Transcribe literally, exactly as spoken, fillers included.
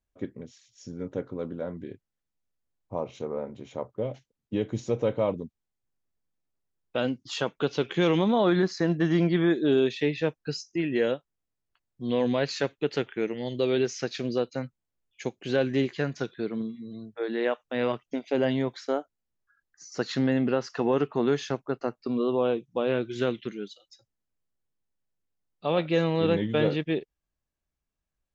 etmez. Sizin takılabilen bir parça bence şapka. Yakışsa takardım. Ben şapka takıyorum ama öyle senin dediğin gibi e, şey şapkası değil ya. Normal şapka takıyorum. Onda böyle saçım zaten çok güzel değilken takıyorum. Böyle yapmaya vaktim falan yoksa saçım benim biraz kabarık oluyor. Şapka taktığımda da baya, baya güzel duruyor zaten. Ama genel E, ne olarak güzel. bence bir